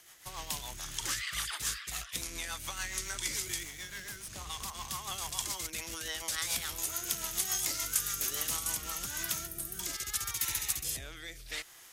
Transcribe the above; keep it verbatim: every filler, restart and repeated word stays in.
Everything